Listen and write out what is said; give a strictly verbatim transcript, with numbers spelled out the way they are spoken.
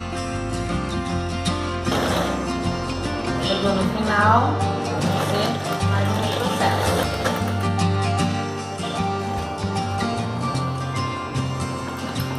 Chegou no final, vamos fazer mais um processo.